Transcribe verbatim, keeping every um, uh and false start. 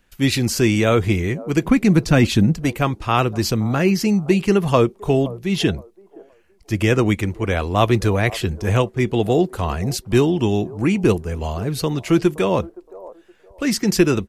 Vision C E O here with a quick invitation to become part of this amazing beacon of hope called Vision. Together we can put our love into action to help people of all kinds build or rebuild their lives on the truth of God. Please consider the